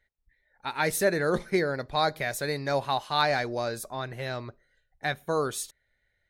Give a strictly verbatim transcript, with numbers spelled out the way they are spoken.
I said it earlier in a podcast. I didn't know how high I was on him at first.